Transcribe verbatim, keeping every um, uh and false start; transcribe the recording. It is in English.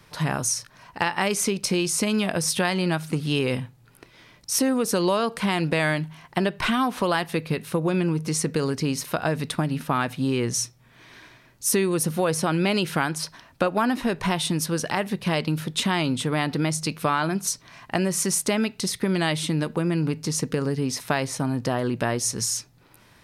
House, our A C T Senior Australian of the Year. Sue was a loyal Canberran and a powerful advocate for women with disabilities for over twenty-five years. Sue was a voice on many fronts, but one of her passions was advocating for change around domestic violence and the systemic discrimination that women with disabilities face on a daily basis.